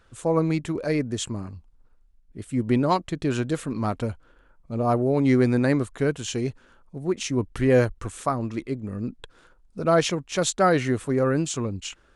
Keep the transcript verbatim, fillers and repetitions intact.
follow me to aid this man. If you be not, it is a different matter, and I warn you in the name of courtesy, of which you appear profoundly ignorant, that I shall chastise you for your insolence.